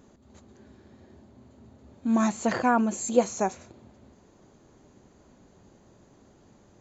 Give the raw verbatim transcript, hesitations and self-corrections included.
масса хамас yussef